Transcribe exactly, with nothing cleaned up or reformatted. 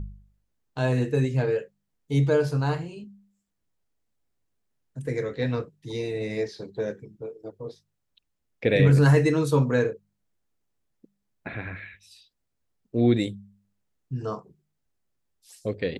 A ver, yo te dije, a ver, mi personaje, hasta creo que no tiene eso, espérate, una cosa. Mi Créeme. personaje tiene un sombrero. Ah, Woody. No, Ok.